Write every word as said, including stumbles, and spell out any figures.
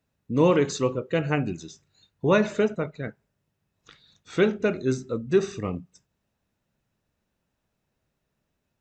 nor XLOOKUP can handle this. While filter can. Filter is a different